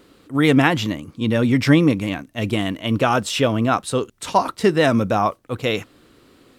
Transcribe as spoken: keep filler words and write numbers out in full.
reimagining, you know, you're dreaming again, again, and God's showing up. So talk to them about, okay,